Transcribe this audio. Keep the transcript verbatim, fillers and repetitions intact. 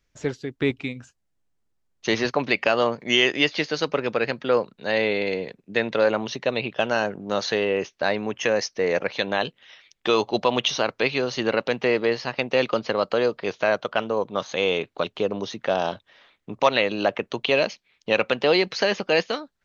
hacer soy pickings. Sí, sí es complicado. Y es, y es chistoso porque, por ejemplo, eh, dentro de la música mexicana, no sé, está- hay mucho este regional que ocupa muchos arpegios y de repente ves a gente del conservatorio que está tocando, no sé, cualquier música, ponle la que tú quieras, y de repente, oye, pues ¿sabes tocar esto?